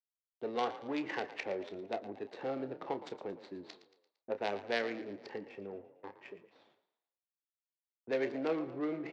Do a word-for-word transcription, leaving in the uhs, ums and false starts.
the life we have chosen that will determine the consequences of our very intentional actions. There is no room